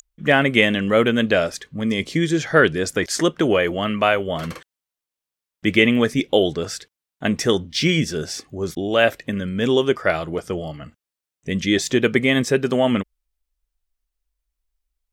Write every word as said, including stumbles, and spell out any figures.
down again and wrote in the dust. When the accusers heard this, they slipped away one by one, beginning with the oldest, until Jesus was left in the middle of the crowd with the woman. Then Jesus stood up again and said to the woman,